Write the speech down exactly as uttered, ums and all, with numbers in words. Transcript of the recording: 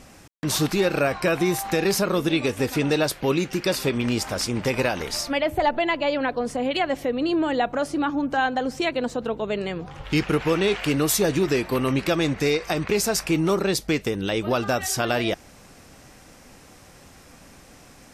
En su tierra, Cádiz, Teresa Rodríguez defiende las políticas feministas integrales. Merece la pena que haya una consejería de feminismo en la próxima Junta de Andalucía que nosotros gobernemos. Y propone que no se ayude económicamente a empresas que no respeten la igualdad salarial.